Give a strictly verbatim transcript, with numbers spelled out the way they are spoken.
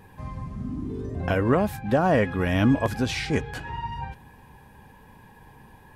A rough diagram of the ship.